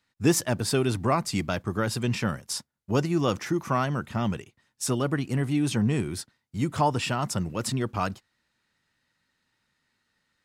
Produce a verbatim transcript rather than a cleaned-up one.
This episode is brought to you by Progressive Insurance. Whether you love true crime or comedy, celebrity interviews or news, you call the shots on what's in your podcast.